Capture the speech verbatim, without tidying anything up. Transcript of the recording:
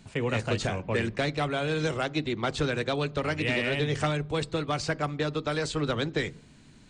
figura está hecho, del que hay que hablar es de Rakitic, macho. Desde que ha vuelto Rakitic, que no le tenéis que haber puesto, el Barça ha cambiado total y absolutamente.